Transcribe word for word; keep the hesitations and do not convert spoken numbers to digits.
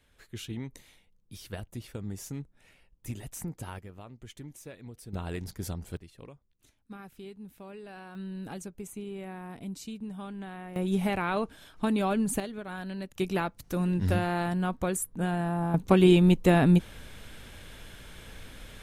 geschrieben, ich werde dich vermissen. Die letzten Tage waren bestimmt sehr emotional insgesamt für dich, oder? Ma, auf jeden Fall. Ähm, also bis ich äh, entschieden habe, äh, ich heraus, habe ich allem selber auch noch nicht geglaubt. Und mhm. äh, noch bald, äh, bald mit, äh, mit